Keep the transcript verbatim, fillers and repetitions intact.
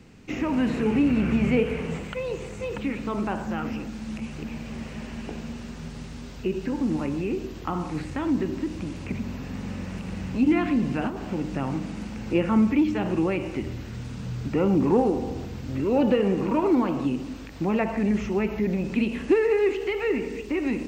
Chauve-souris, il disait « Si, si, tu son passage !» et tournoyait en poussant de petits cris. Il arriva pourtant et remplit sa brouette d'un gros, de haut d'un gros noyer. Voilà qu'une chouette lui crie « Je t'ai vu, je t'ai vu !»